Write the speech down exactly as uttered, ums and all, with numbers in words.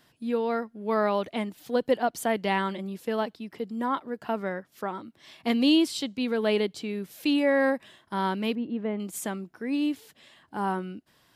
your world and flip it upside down and you feel like you could not recover from. And these should be related to fear, uh, maybe even some grief, um,